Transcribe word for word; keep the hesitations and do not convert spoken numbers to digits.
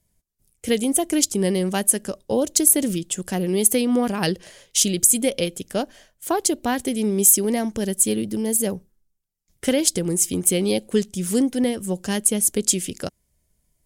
Credința creștină ne învață că orice serviciu care nu este imoral și lipsit de etică face parte din misiunea Împărăției lui Dumnezeu. Creștem în sfințenie cultivându-ne vocația specifică.